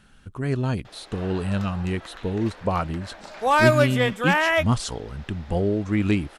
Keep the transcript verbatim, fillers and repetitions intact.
A gray light stole in on the exposed bodies, Why would you drag? each muscle into bold relief.